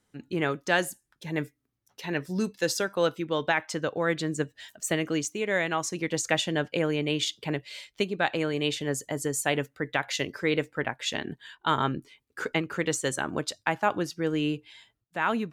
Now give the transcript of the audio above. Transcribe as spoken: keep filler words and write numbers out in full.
you know, does kind of kind of loop the circle, if you will, back to the origins of, of Senegalese theater, and also your discussion of alienation, kind of thinking about alienation as, as a site of production, creative production, um, cr- and criticism, which I thought was really valuable